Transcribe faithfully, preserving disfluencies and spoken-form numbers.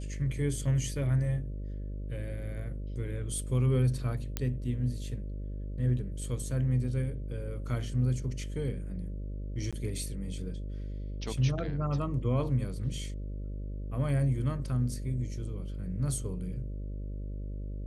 Çünkü sonuçta hani e, böyle bu sporu böyle takip ettiğimiz için ne bileyim sosyal medyada e, karşımıza çok çıkıyor ya hani vücut geliştirmeciler. Çok Şimdi çıkıyor harbiden evet. adam doğal mı yazmış? Ama yani Yunan tanrısı gibi vücudu var. Hani nasıl oluyor?